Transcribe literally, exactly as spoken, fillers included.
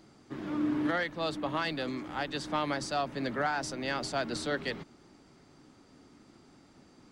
Very close behind him, I just found myself in the grass on the outside of the circuit.